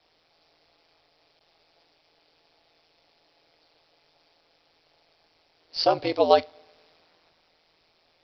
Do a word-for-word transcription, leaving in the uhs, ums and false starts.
Some people like